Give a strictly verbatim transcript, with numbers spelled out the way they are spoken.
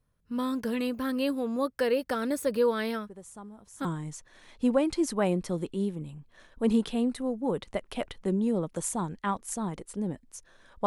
मां घणे भाङे होमवर्क करे कान सघियो आहियां। With a summer of sighs, he went his way until the evening, when he came to a wood that kept the Mule of the Sun outside its limits.